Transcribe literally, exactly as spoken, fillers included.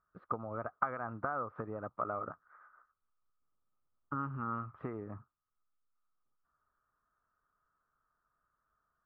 Es como agra- agrandado sería la palabra. Ujú, sí.